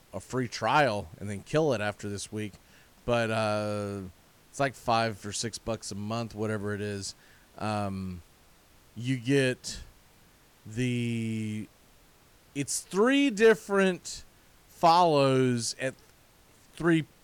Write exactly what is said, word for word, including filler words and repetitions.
a free trial and then kill it after this week. But uh, it's like five or six bucks a month, whatever it is. Um, you get the... It's three different follows at three